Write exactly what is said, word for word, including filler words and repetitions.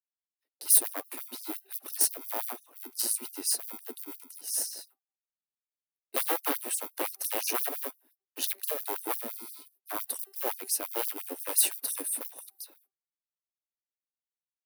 qui sera publié après sa mort le dix-huit décembre deux mille dix. Ayant perdu son père très jeune, Jacqueline de Volny a entretenu avec sa mère une relation très forte.